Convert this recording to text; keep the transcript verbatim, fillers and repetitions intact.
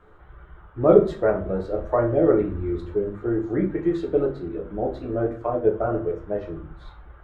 Mode scramblers are primarily used to improve reproducibility of multi-mode fiber bandwidth measurements.